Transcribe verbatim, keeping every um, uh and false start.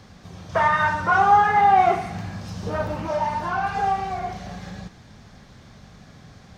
¡Tambores! ¡Los vigiladores!